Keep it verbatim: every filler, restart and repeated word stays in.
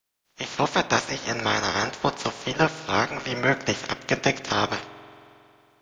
Ich hoffe, dass ich in meiner Antwort so viele Fragen wie möglich abgedeckt habe.